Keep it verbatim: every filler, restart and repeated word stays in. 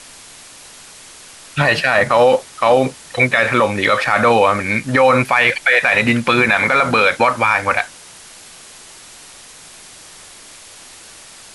ใช่ใช่เขาเขาจงใจถล่มหนีกับชาโดว์อะเหมือนโยนไฟเข้าไปใส่ในดินปืนอ่ะมันก็ระเบิดวอดวายหมดอ่ะ